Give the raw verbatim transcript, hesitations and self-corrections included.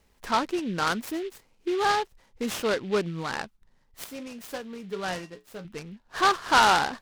"Talking nonsense?" he laughed, his short wooden laugh, seeming suddenly delighted at something. "Ha, ha!